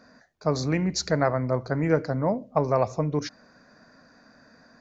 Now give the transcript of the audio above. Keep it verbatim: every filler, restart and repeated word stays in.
que els límits que anaven del camí de Canó al de la Font d'Orxata.